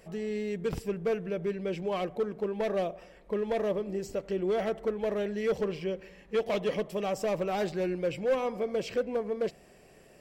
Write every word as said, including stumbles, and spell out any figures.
دي بث البلبله بالمجموعه الكل، كل مره كل مره فهمني يستقيل واحد، كل مره اللي يخرج يقعد يحط في العصا في العجله للمجموعه، ما فماش خدمه ما فماش